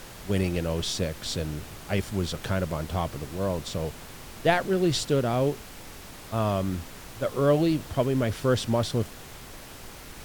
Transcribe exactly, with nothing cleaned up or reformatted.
winning in oh six, and Eiff was kind of on top of the world. So that really stood out. Um, the early, probably my first muscle